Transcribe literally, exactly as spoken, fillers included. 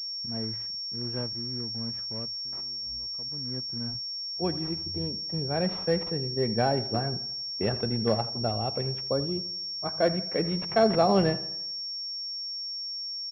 Mas eu já vi algumas fotos e é um local bonito, né? Pô, dizem que tem, tem várias festas legais lá perto ali do Arco da Lapa. A gente pode marcar de, de, de casal, né?